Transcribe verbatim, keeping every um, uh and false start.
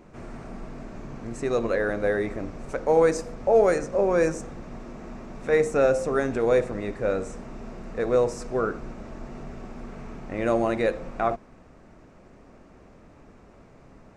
You can see a little bit of air in there. You can f always, always, always face a syringe away from you because it will squirt. And you don't want to get alcohol.